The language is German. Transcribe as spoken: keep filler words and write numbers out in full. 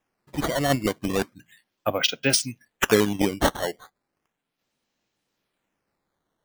bitte Alarmglocken läuten, aber stattdessen quälen wir uns auf.